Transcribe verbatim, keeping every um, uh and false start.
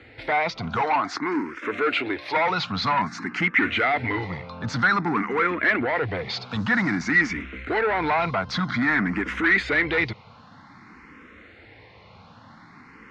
fast and go on smooth for virtually flawless results that keep your job moving. It's available in oil and water-based, and getting it is easy. Order online by two p m and get free same-day